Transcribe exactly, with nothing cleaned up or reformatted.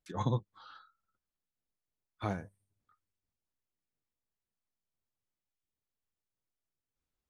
すよ。はい。